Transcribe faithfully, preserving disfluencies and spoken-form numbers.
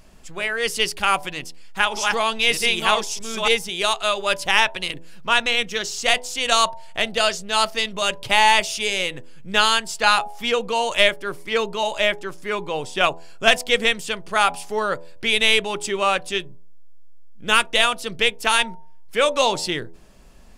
Where is his confidence? How strong is he? How smooth is he? Uh-oh, what's happening? My man just sets it up and does nothing but cash in. Non-stop field goal after field goal after field goal. So let's give him some props for being able to, uh, to knock down some big-time field goals here.